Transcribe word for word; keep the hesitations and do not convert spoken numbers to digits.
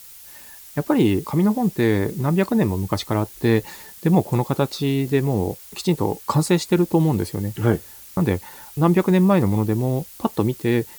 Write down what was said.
やっぱり紙の本って何百年も昔からあって、で、もうこの形でもうきちんと完成してると思うんですよね。はい。なんで、何百年前のものでもパッと見て